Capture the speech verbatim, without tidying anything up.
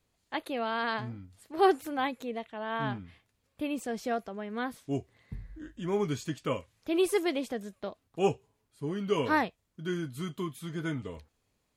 秋はスポーツの秋だから、うん、テニスをしようと思います。お、今までしてきた？テニス部でした、ずっと。あ、そういうんだ。はい。で、ずっと続けてんだ。